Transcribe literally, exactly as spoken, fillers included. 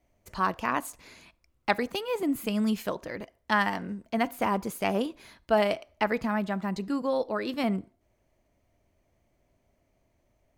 podcast, everything is insanely filtered. Um, and that's sad to say, but every time I jumped onto Google or even